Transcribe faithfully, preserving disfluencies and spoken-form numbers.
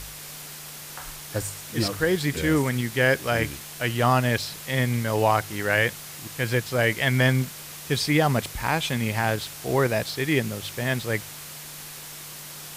That's, it's know, crazy too yeah. when you get like a Giannis in Milwaukee, right? Because it's like, and then to see how much passion he has for that city and those fans, like